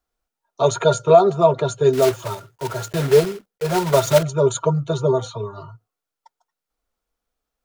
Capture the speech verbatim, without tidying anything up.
Els castlans del Castell del Far o Castellvell eren vassalls dels comtes de Barcelona.